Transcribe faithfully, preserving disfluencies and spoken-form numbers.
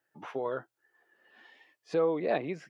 before. So yeah, he's